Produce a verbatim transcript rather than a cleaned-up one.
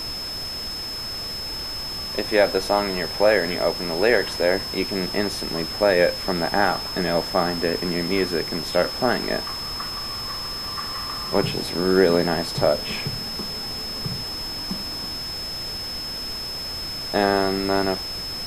if you have the song in your player and you open the lyrics there, you can instantly play it from the app and it'll find it in your music and start playing it, which is a really nice touch. And then if